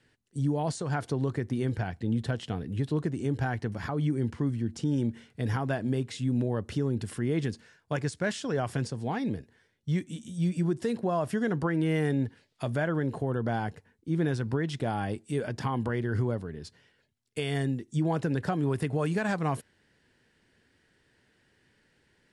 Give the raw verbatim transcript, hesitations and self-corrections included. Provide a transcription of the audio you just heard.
you also have to look at the impact, and you touched on it. You have to look at the impact of how you improve your team and how that makes you more appealing to free agents, like especially offensive linemen. You you you would think, well, if you're going to bring in a veteran quarterback, even as a bridge guy, a Tom Brady or whoever it is, and you want them to come, you would think, well, you got to have an off.